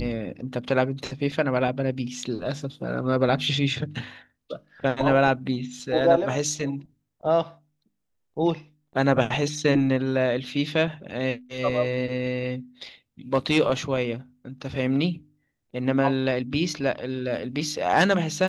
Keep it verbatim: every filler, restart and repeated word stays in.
إيه، انت بتلعب انت فيفا، انا بلعب انا بيس للاسف، انا ما بلعبش فيفا. فانا هو بلعب بيس. انا وغالبا بحس ان اه قول. انا بحس ان ال- الفيفا طبعا. إيه، بطيئة شوية، انت فاهمني. انما ال- البيس لا، ال- البيس انا بحسها